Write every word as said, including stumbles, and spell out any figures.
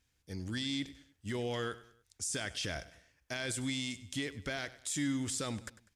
and read your Sack Chat. As we get back to some